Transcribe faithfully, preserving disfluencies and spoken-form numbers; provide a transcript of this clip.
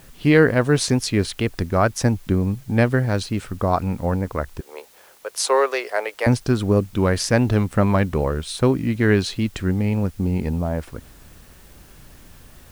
Here, ever since he escaped the God-sent doom, never has he forgotten or neglected me. But sorely and against his will do I send him from my doors, so eager is he to remain with me in my affliction.